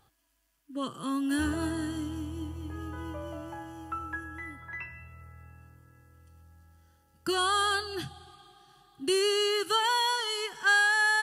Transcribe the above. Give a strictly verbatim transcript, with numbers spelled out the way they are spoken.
Bọn ai con đi với